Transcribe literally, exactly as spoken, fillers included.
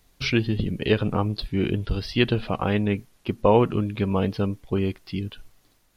Ausschließlich im Ehrenamt für interessierte Vereine gebaut und gemeinsam projektiert.